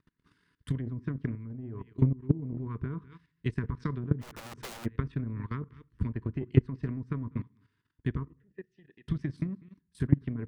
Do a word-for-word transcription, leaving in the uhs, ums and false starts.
tous les anciens qui m'ont mené au, au nouveau, au nouveau rappeur. Et c'est à partir de là que j'ai commencé à aimer passionnément le rap, pour d'écouter essentiellement ça maintenant. Mais parmi tous ces styles et tous ces sons, celui qui m'a le